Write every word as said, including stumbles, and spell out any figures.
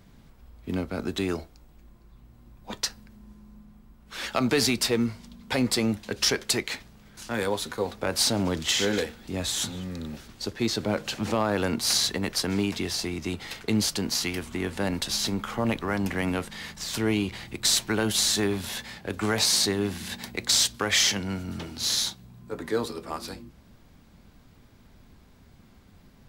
You know about the deal? What? I'm busy, Tim, painting a triptych. Oh, yeah, what's it called? Bad Sandwich. Really? Yes. Mm. It's a piece about violence in its immediacy, the instancy of the event, a synchronic rendering of three explosive, aggressive expressions. There'll be girls at the party.